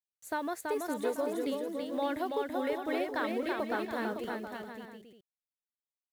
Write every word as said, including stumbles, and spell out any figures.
ସମସ୍ତେ ସୁଯୋଗ ଲୋଡ଼ି ମଢ଼କୁ ପୁଳେ ପୁଳେ କାମୁଡ଼ି ପକାଉଥାନ୍ତି।